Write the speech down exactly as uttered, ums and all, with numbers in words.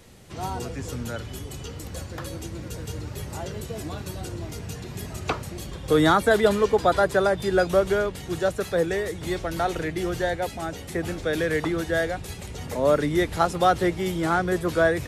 बहुत ही सुंदर। तो यहाँ से अभी हम लोग को पता चला कि लगभग पूजा से पहले ये पंडाल रेडी हो जाएगा, पाँच छः दिन पहले रेडी हो जाएगा। और ये खास बात है कि यहाँ में जो